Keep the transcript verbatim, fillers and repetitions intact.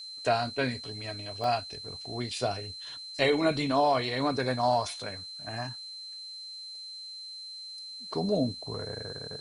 ottanta e nei primi anni novanta, per cui sai, è una di noi, è una delle nostre. eh. Comunque.